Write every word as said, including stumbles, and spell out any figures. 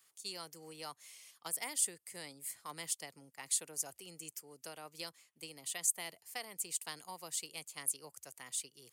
kiadója. Az első könyv, a Mestermunkák sorozat indító darabja, Dénes Eszter, Ferenc István avasi egyházi oktatási